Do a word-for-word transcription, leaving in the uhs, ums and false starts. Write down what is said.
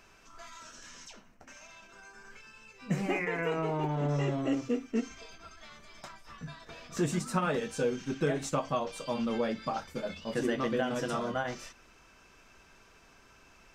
So she's tired, so the dirty yeah. stop out's on the way back then. Because they've been dancing all night.